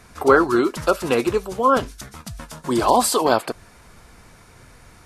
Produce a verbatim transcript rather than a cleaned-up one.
square root of negative one. We also have to